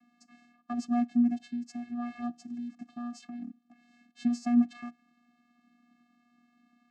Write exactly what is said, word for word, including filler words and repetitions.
I was working with a tutor who I had to leave the classroom. She was so much happier.